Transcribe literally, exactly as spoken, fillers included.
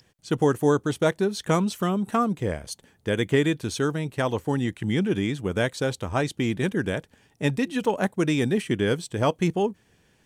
Support for Perspectives comes from Comcast, dedicated to serving California communities with access to high-speed internet and digital equity initiatives to help people